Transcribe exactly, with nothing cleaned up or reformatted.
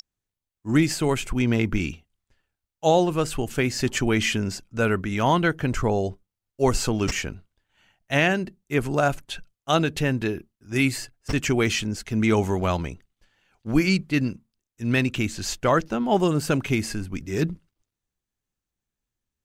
resourced we may be, all of us will face situations that are beyond our control or solution. And if left unattended, these situations can be overwhelming. We didn't, in many cases, start them, although in some cases we did.